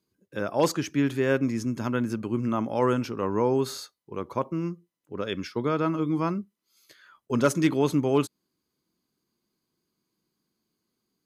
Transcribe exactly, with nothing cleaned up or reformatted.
äh, ausgespielt werden. Die sind, haben dann diese berühmten Namen Orange oder Rose oder Cotton oder eben Sugar dann irgendwann. Und das sind die großen Bowls.